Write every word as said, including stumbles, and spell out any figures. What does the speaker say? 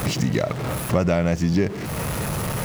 یکدیگر و در نتیجه